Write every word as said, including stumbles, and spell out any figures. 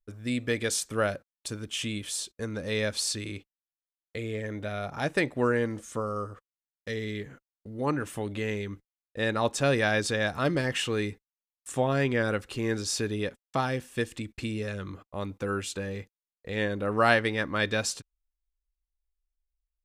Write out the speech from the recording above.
the biggest threat to the Chiefs in the A F C. And uh, I think we're in for a wonderful game. And I'll tell you, Isaiah, I'm actually flying out of Kansas City at five fifty p.m. on Thursday and arriving at my destination